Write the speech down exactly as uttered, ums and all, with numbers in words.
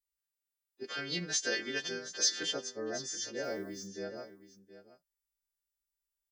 Der Premierminister erwiderte, dass Pritchards Verwandtschaft ins Leere gewesen wäre.